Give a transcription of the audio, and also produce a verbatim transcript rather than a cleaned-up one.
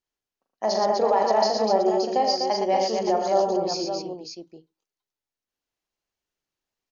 Es van trobar traces neolítiques a diversos llocs del municipi.